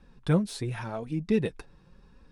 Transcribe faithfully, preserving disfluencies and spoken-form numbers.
Don't see how he did it.